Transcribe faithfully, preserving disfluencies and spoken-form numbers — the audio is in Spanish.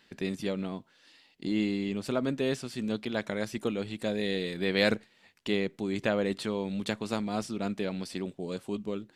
competencia o no. Y no solamente eso, sino que la carga psicológica de, de ver que pudiste haber hecho muchas cosas más durante, vamos a decir, un juego de fútbol.